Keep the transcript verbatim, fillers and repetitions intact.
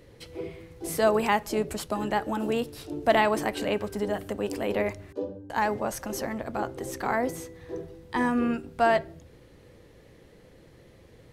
So we had to postpone that one week, but I was actually able to do that the week later. I was concerned about the scars, um, but